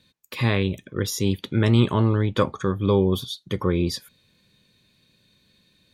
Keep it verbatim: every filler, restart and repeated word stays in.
Kay received many honorary Doctor of Laws degrees.